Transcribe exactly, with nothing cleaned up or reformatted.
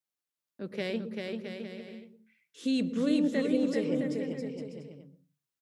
Okay, okay, okay. He brings it into him.